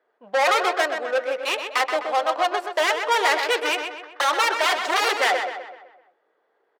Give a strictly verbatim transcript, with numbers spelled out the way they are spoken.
বড় দোকানগুলো থেকে এত ঘন ঘন স্প্যাম কল আসে যে আমার গা জ্বলে যায়।